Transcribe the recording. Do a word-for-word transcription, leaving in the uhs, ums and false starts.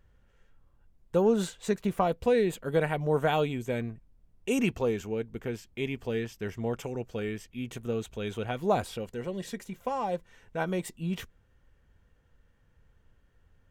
those sixty-five plays are going to have more value than eighty plays would, because eighty plays, there's more total plays. Each of those plays would have less. So if there's only sixty-five, that makes each